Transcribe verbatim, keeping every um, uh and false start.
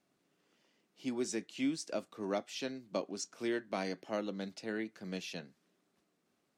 He was accused of corruption but was cleared by a parliamentary commission.